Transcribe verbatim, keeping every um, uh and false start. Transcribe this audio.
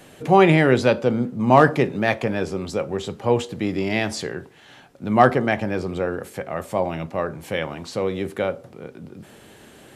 The point here is that the market mechanisms that were supposed to be the answer, the market mechanisms are, are falling apart and failing. So you've got